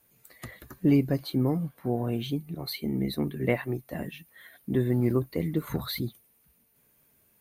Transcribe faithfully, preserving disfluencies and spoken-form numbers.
Les bâtiments ont pour origine l'ancienne maison de l'Ermitage, devenue l'hôtel de Fourcy.